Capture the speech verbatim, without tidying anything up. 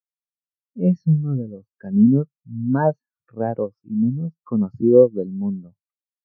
Es uno de los caninos más raros y menos conocidos del mundo.